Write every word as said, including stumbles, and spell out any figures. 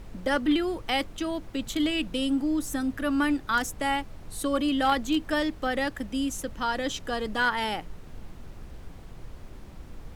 W H ओ पिछले dengue संक्रमण आस्तै सीरोलाजिकल परख दी सफारश करदा ऐ।